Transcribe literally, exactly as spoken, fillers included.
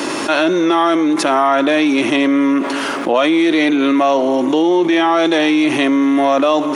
أنعمت عليهم غير المغضوب عليهم ولا